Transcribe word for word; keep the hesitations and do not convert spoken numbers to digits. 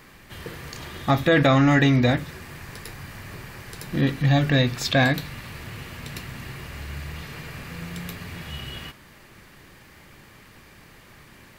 After downloading that, you have to extract.